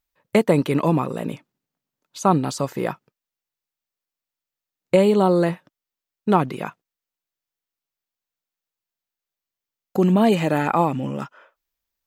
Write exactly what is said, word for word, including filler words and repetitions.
Etenkin omalleni. Sanna-Sofia. Eilalle, Nadia. Kun Mai herää aamulla,